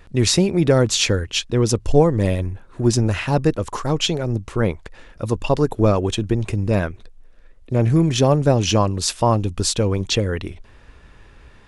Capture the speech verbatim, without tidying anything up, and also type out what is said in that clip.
Near Saint Medard's Church, there was a poor man who was in the habit of crouching on the brink of a public well which had been condemned, and on whom Jean Valjean was fond of bestowing charity.